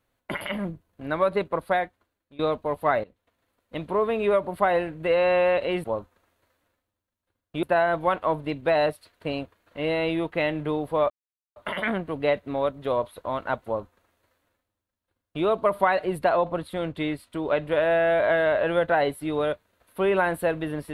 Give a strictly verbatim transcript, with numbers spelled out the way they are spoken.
Number three, perfect your profile. Improving your profile there is work. You are one of the best thing uh, you can do for to get more jobs on Upwork. Your profile is the opportunities to ad uh, advertise your freelancer businesses